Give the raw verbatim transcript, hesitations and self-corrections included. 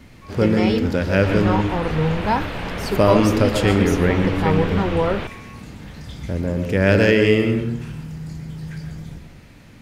opening the heaven, thumb touching your ring finger, and then gather in